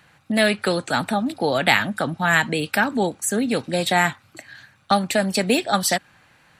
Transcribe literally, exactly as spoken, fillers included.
nơi cựu tổng thống của đảng Cộng hòa bị cáo buộc xúi giục gây ra. Ông Trump cho biết ông sẽ